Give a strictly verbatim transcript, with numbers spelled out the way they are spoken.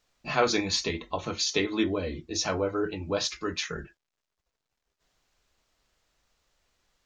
The housing estate off of Staveley Way is however in West Bridgford.